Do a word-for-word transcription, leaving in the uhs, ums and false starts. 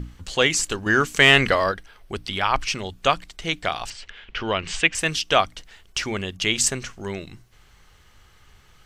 Place the rear fan guard with the optional duct takeoffs to run six inch duct to an adjacent room.